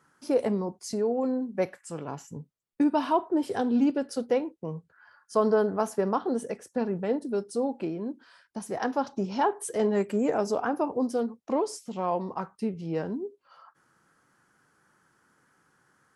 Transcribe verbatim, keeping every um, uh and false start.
Emotionen wegzulassen. Überhaupt nicht an Liebe zu denken, sondern was wir machen, das Experiment wird so gehen, dass wir einfach die Herzenergie, also einfach unseren Brustraum aktivieren.